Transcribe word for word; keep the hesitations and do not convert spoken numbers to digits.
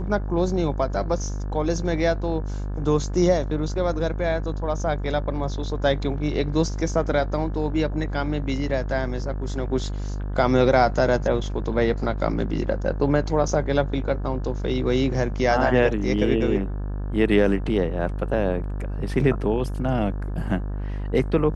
उतना क्लोज नहीं हो पाता, बस कॉलेज में गया तो दोस्ती है, फिर उसके बाद घर पे आया तो थोड़ा सा अकेलापन महसूस होता है, क्योंकि एक दोस्त के साथ रहता हूँ तो वो भी अपने काम में बिजी रहता है, हमेशा कुछ ना कुछ काम वगैरह आता रहता है उसको, तो भाई अपना काम में बिजी रहता है, तो मैं थोड़ा सा अकेला फील करता हूँ, तो फिर वही घर की याद हाँ आने यार, लगती है कभी कभी। ये ये रियलिटी है यार, पता है इसीलिए दोस्त ना एक तो लोग